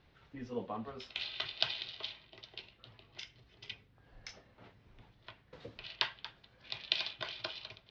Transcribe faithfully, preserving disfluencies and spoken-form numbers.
these little bumpers.